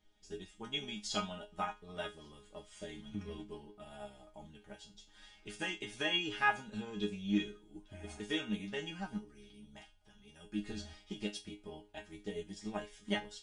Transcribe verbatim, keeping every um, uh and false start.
that if when you meet someone at that level of, of fame and global uh, omnipresence, if they if they haven't heard of you, yeah. if, if they don't know you, then you haven't really met them, you know, because yeah. he gets people every day of his life, of yeah. course.